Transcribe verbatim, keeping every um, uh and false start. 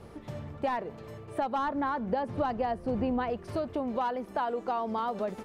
ત્યારે સવારના દસ વાગ્યા સુધીમાં એકસો ચુમ્વાલીસ તાલુકાઓમાં વરસાદ